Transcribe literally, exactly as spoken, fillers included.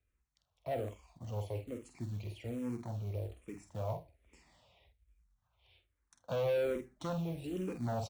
Alors, j'en sors la petite liste de questions, le temps de la trouver, et cetera. Euh, quelle ville... Non,